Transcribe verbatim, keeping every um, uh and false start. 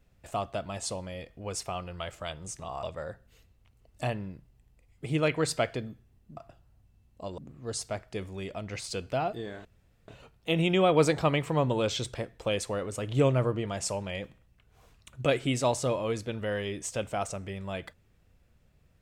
I thought that my soulmate was found in my friends, not Oliver. And he like respected, uh, respectively understood that. Yeah. And he knew I wasn't coming from a malicious p- place where it was like, you'll never be my soulmate. But he's also always been very steadfast on being like,